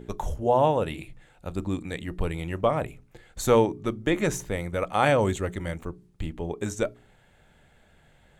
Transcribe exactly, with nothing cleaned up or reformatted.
the quality of the gluten that you're putting in your body. So the biggest thing that I always recommend for people is that